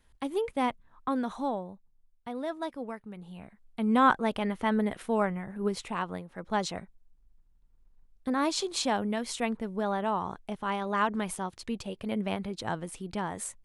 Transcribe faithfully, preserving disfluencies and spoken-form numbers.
I think that, on the whole, I live like a workman here, and not like an effeminate foreigner who is traveling for pleasure. And I should show no strength of will at all if I allowed myself to be taken advantage of as he does.